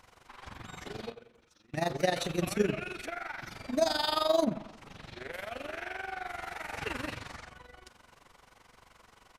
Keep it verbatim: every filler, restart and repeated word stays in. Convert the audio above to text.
Mad dash against who? No!